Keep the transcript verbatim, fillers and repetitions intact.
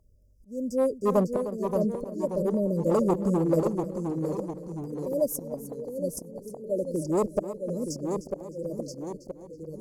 இன்று இதன் இதன் புதிய பரிமாணங்களை எட்டியுள்ளது எட்டியுள்ளது எட்டியுள்ளது ஏற்ப ஏற்ப